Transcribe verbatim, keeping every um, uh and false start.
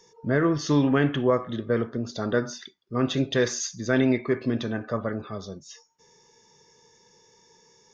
Merrill soon went to work developing standards, launching tests, designing equipment and uncovering hazards.